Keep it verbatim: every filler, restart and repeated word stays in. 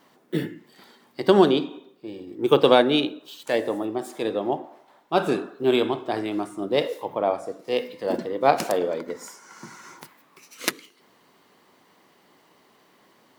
共に御言葉に聞きたいと思いますけれども、まず祈りを持って始めますので、心合わせていただければ幸いです。